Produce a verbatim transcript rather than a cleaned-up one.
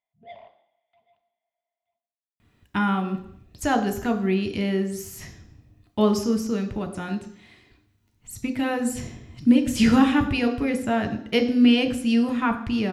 Um, self-discovery is also so important. It's because it makes you a happier person. It makes you happier.